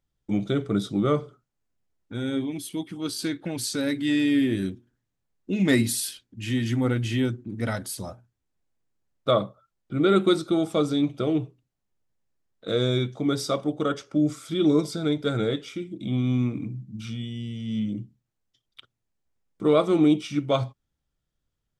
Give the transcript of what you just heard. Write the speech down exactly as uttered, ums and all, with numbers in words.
Um tempo nesse lugar? É, vamos supor que você consegue um mês de, de moradia grátis lá. Tá. Primeira coisa que eu vou fazer então é começar a procurar, tipo, freelancer na internet em, de. Provavelmente de bartender